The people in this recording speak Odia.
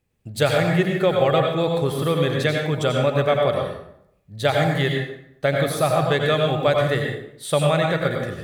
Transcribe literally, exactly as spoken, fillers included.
ଜାହାଙ୍ଗୀରଙ୍କ ବଡ଼ ପୁଅ ଖୁସ୍ରୋ ମିର୍ଜାଙ୍କୁ ଜନ୍ମ ଦେବା ପରେ, ଜାହାଙ୍ଗୀର ତାଙ୍କୁ ଶାହ ବେଗମ୍ ଉପାଧିରେ ସମ୍ମାନିତ କରିଥିଲେ ।